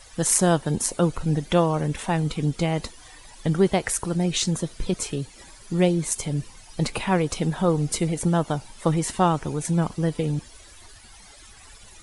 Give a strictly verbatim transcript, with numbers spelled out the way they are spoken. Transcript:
The servants opened the door and found him dead, and with exclamations of pity raised him and carried him home to his mother, for his father was not living.